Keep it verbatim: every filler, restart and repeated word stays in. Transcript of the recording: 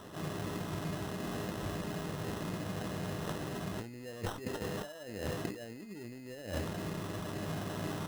У меня все ага, я не меня.